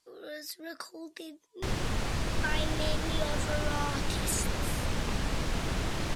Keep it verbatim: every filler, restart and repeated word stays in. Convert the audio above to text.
was recorded by many other artists.